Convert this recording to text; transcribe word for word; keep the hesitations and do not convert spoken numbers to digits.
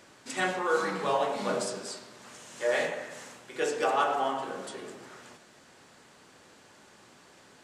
temporary dwelling places. Okay? Because God wanted them to.